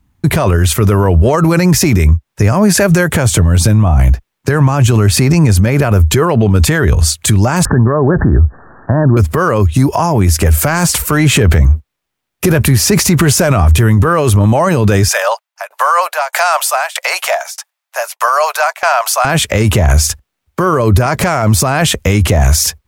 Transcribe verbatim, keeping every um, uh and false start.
Colors for their award-winning seating. They always have their customers in mind. Their modular seating is made out of durable materials to last and grow with you. And with Burrow, you always get fast, free shipping. Get up to sixty percent off during Burrow's Memorial Day sale at burrow.com slash ACAST. That's burrow.com slash ACAST. burrow.com slash ACAST.